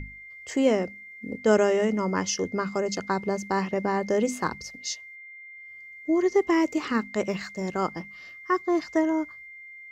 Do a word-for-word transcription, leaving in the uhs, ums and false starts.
توی دارایی‌های نامشروط مخارج قبل از بهره برداری ثبت میشه. مورد بعدی حق اختراع. حق اختراع